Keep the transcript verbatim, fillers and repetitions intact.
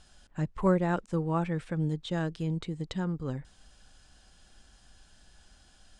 I poured out the water from the jug into the tumbler.